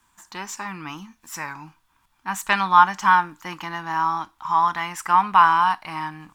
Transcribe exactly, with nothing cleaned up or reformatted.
disowned me. So I spent a lot of time thinking about holidays gone by and